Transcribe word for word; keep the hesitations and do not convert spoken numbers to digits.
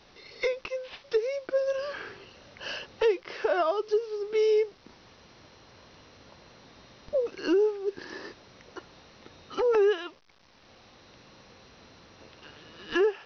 It can stay better. It could all just be